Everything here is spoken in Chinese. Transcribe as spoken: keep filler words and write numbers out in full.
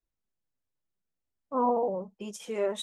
哦，的确